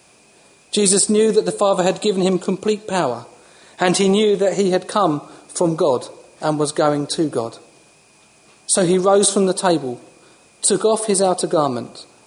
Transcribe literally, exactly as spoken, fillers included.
Jesus knew that the Father had given him complete power, and he knew that he had come from God and was going to God. So he rose from the table, took off his outer garment,